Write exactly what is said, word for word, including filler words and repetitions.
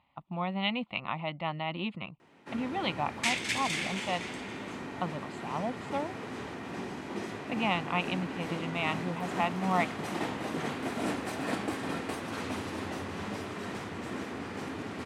more than anything I had done that evening, and he really got quite flabby and said, "A little salad, sir?" Again, I imitated a man who has had more experience.